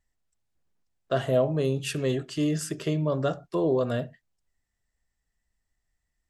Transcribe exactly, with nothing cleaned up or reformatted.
Tá realmente meio que se queimando à toa, né?